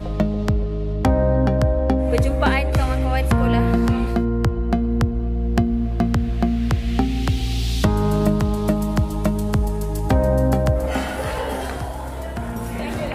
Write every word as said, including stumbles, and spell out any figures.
Perjumpaan kawan-kawan sekolah.